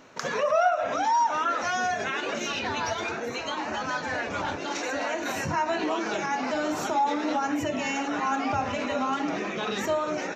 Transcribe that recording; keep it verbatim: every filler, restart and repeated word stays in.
Let's have a look at the song once again on public demand. So